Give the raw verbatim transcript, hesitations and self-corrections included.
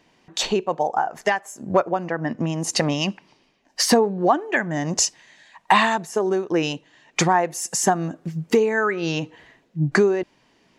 capable of. That's what wonderment means to me. So wonderment absolutely drives some very good